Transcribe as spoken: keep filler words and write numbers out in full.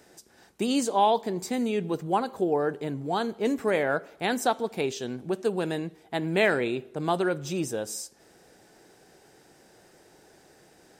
These all continued with one accord in one in prayer and supplication with the women and Mary, the mother of Jesus.